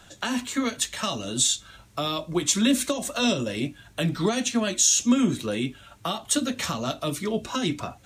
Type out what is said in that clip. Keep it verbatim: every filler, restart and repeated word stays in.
accurate colours uh, which lift off early and graduate smoothly up to the colour of your paper.